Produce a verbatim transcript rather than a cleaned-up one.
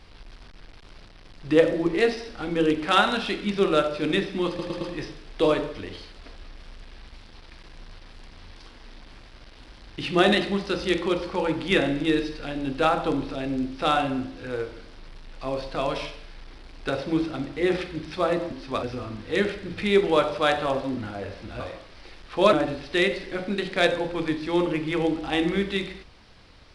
Der U S-amerikanische Isolationismus ist deutlich. Ich meine, ich muss das hier kurz korrigieren. Hier ist ein Datums-, ein Zahlenaustausch. Das muss am elften zweiten, also am elften Februar zweitausend heißen. Also vor United States, Öffentlichkeit, Opposition, Regierung einmütig.